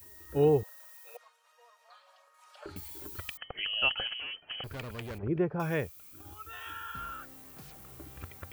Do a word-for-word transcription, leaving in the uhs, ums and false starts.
ओह, का रवैया नहीं देखा है।